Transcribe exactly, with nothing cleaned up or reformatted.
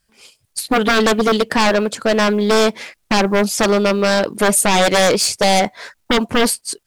Sürdürülebilirlik kavramı çok önemli. Karbon salınımı vesaire işte kompost